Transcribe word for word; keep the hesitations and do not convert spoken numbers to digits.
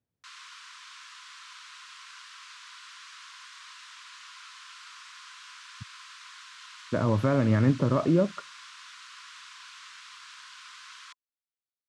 لا هو فعلا يعني انت رأيك.